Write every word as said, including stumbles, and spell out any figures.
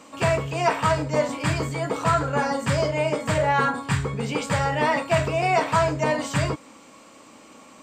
كاكي حيدر يزيد خضرا زيري زرع بجيش ترى كاكي حيدر